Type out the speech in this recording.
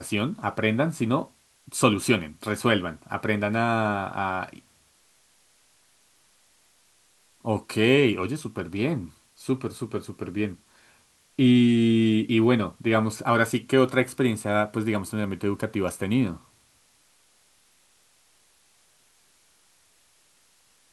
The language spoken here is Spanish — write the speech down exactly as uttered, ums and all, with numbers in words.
aprendan, sino solucionen, resuelvan, aprendan a, a... Ok, oye, súper bien, súper, súper, súper bien. Y, y bueno, digamos, ahora sí, ¿qué otra experiencia, pues digamos, en el ámbito educativo has tenido?